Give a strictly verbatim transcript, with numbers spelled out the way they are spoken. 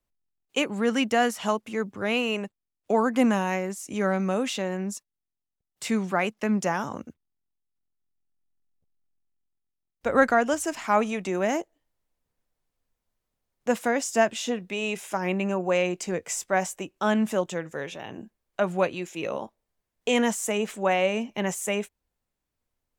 it really does help your brain organize your emotions to write them down. But regardless of how you do it, the first step should be finding a way to express the unfiltered version of what you feel in a safe way, in a safe